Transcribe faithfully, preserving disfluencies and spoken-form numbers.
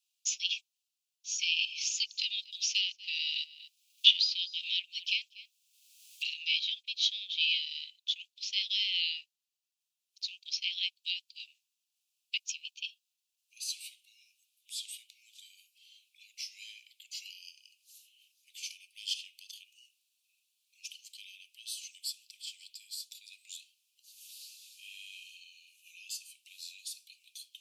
C'est strictement pour ça que je sors demain le week-end. Euh, mais j'ai envie de changer. Euh, tu me conseillerais, euh, tu me conseillerais quoi comme activité? Bah, ça fait bon, ça fait bon matin. Là où tu es et que tu as, et que tu as la plage qui est pas très loin. Moi, je trouve que là, la plage, c'est une excellente activité, c'est très amusant. Et euh, voilà, ça fait plaisir, ça permet de,